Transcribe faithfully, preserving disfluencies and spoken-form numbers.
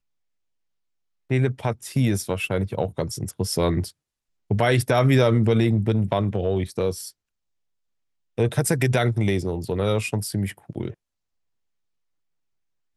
Telepathie ist wahrscheinlich auch ganz interessant. Wobei ich da wieder am Überlegen bin, wann brauche ich das? Du kannst ja Gedanken lesen und so, ne? Das ist schon ziemlich cool.